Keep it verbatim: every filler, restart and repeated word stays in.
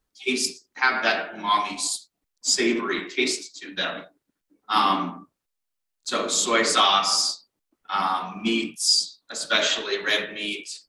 taste, have that umami, savory taste to them. Um, so soy sauce, um, meats, especially red meat,